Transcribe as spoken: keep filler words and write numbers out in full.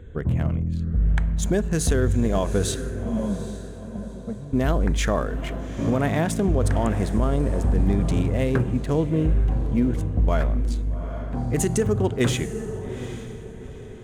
Brick counties. Smith has served in the office, now in charge. When I asked him what's on his mind as the new D A, he told me youth violence. It's a difficult issue.